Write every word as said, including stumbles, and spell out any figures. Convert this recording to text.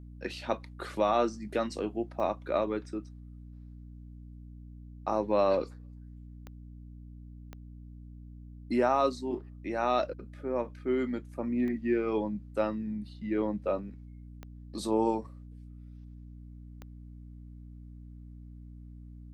Ich habe quasi ganz Europa abgearbeitet. Aber ja, so, ja, peu à peu mit Familie und dann hier und dann so.